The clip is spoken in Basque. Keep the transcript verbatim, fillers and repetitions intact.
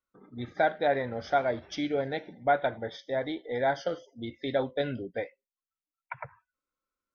Gizartearen osagai txiroenek batak besteari erasoz bizirauten dute.